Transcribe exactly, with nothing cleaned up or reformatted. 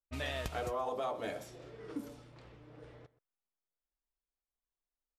Math. I know all about math.